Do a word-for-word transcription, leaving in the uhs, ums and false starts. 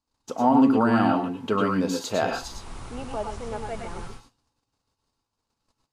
on the ground during this test.